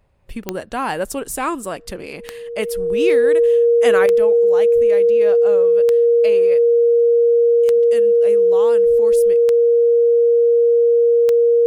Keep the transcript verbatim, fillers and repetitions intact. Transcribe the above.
people that die. That's what it sounds like to me. It's weird, and I don't like the idea of a a law enforcement